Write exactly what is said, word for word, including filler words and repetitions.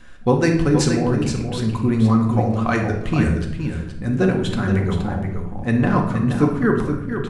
Well, they played well, some they more games, some games, including one called Hide the Peanut, and then it was time to go home. And now comes the queer part.